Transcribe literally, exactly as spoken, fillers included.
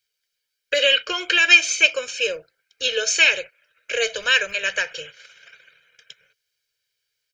Pero el cónclave se confió y los Zerg retomaron el ataque.